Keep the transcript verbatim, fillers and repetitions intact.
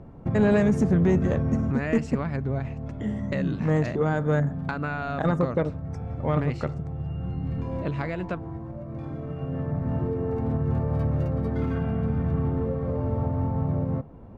لا لا لسه في البيت يعني. ماشي واحد واحد. ال... ماشي واحد واحد. انا انا فكرت, فكرت. وانا ماشي. فكرت. الحاجة اللي انت